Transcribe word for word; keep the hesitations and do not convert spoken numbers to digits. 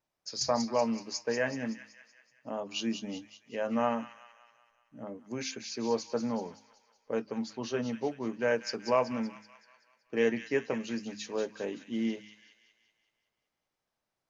самым главным достоянием а, в жизни, и она а, выше всего остального. Поэтому служение Богу является главным приоритетом в жизни человека. И